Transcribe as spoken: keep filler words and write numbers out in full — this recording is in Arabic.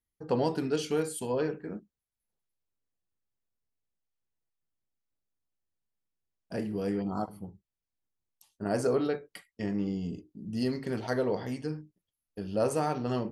الطماطم ده شوية الصغير كده. ايوه ايوه انا عارفه. انا عايز اقول لك يعني دي يمكن الحاجة الوحيدة اللي ازعل اللي انا